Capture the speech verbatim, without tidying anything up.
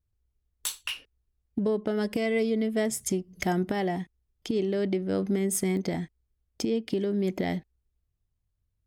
Bor pa Makerere University Kampala ki Law Development Center tye kilomita